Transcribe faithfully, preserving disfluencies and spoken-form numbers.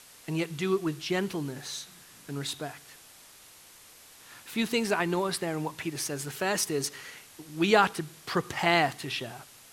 and yet do it with gentleness and respect. A few things that I noticed there in what Peter says. The first is we are to prepare to share.